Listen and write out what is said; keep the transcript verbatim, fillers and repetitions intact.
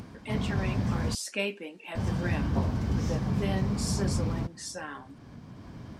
entering or escaping at the rim with a thin, sizzling sound.